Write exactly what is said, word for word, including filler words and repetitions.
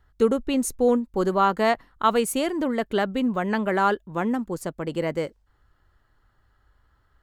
துடுப்பின் ஸ்பூன் பொதுவாக அவை சேர்ந்துள்ள கிளப்பின் வண்ணங்களால் வண்ணம் பூசப்படுகிறது.